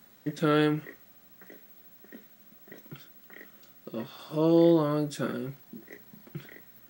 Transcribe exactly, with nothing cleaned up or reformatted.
time. A whole long time.